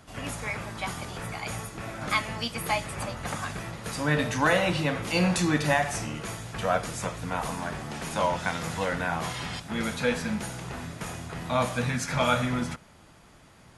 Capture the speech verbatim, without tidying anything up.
These group of Japanese guys, and we decided to take them home. So we had to drag him into a taxi, drive to suck them out. I'm like, it's all kind of a blur now. We were chasing after his car. He was